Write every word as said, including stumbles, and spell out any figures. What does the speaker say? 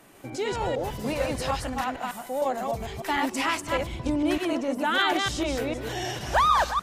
Dude, we are talking about affordable, fantastic, uniquely designed shoes.